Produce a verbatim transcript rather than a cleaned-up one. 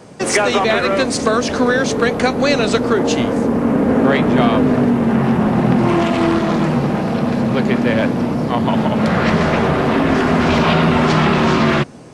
It's Steve Addington's first career Sprint Cup win as a crew chief. Great job. Look at that. Oh.